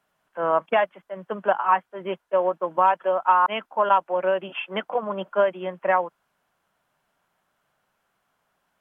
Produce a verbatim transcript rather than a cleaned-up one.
ceea ce se întâmplă astăzi este o dovadă a necolaborării și necomunicării între autorități.